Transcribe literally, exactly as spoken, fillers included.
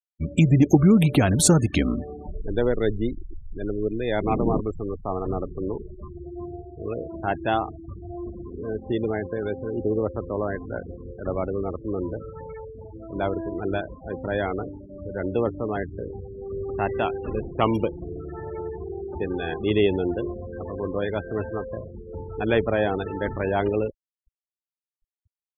ഇതിനെ ഉപയോഗിക്കാനും സാധിക്കും. എൻ്റെ പേര് റജി. നിലമ്പൂരിൽ ഏറനാട് മാർബിൾസ് എന്ന സ്ഥാപനം നടത്തുന്നു. നമ്മൾ ടാറ്റ സ്റ്റീലുമായിട്ട് ഏകദേശം ഇരുപത് വർഷത്തോളമായിട്ട് ഇടപാടുകൾ നടത്തുന്നുണ്ട്. എല്ലാവർക്കും നല്ല അഭിപ്രായമാണ്. രണ്ട് വർഷമായിട്ട് ടാറ്റ അത് സ്റ്റമ്പ് പിന്നെ ഡീൽ ചെയ്യുന്നുണ്ട്. അപ്പോൾ കൊണ്ടുപോയ കസ്റ്റമേഴ്സിനൊക്കെ നല്ല അഭിപ്രായമാണ്. എൻ്റെ ട്രയാങ്കിൾ